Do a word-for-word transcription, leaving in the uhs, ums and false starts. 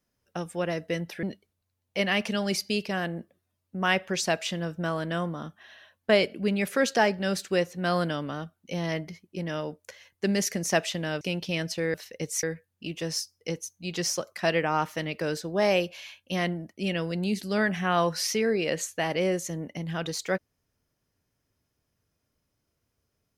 of what I've been through. And I can only speak on my perception of melanoma. But when you're first diagnosed with melanoma and, you know, the misconception of skin cancer, it's you just it's you just cut it off and it goes away. And, you know, when you learn how serious that is and, and how destructive